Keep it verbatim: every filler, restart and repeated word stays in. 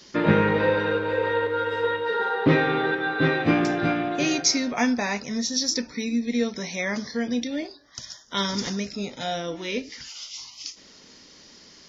Hey YouTube, I'm back, and this is just a preview video of the hair I'm currently doing. Um, I'm making a wig.